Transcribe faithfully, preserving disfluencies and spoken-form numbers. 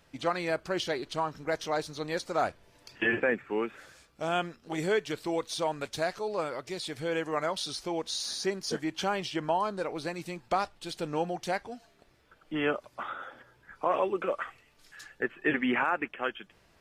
Johnny, uh, appreciate your time. Congratulations on yesterday. Yeah, thanks, boys. Um, we heard your thoughts on the tackle. Uh, I guess you've heard everyone else's thoughts since. Have you changed your mind that it was anything but just a normal tackle? Yeah. I, I look, it's, it'd be hard to coach a